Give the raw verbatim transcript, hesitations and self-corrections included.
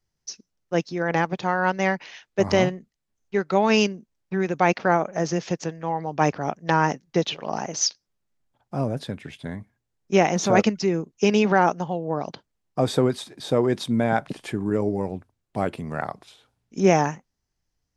like you're an avatar on there, but uh-huh. then you're going through the bike route as if it's a normal bike route, not digitalized. Oh, that's interesting. Yeah, and so, so I can do any route in the whole world. Oh, so it's so it's mapped to real world biking routes. Yeah.